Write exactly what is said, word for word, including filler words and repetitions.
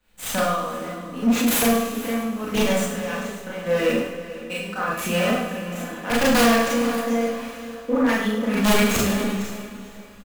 So, in Burdi Destre educație, atât de una dintre direcțiile